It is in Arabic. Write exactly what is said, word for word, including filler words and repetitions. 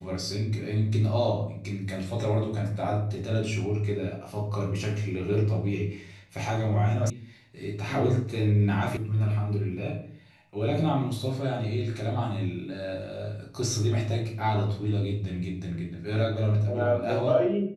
اوفر سينك يمكن اه يمكن كانت فتره برضه، كانت قعدت ثلاث شهور كده افكر بشكل غير طبيعي في حاجه معينه. مم. تحاولت ان اعافي منها الحمد لله. ولكن يا عم مصطفى، يعني ايه الكلام عن ال- آه، القصه دي محتاج قعده طويله جدا جدا جدا. ايه رايك بقى لو نتقابل على ده في القهوه؟ رأيي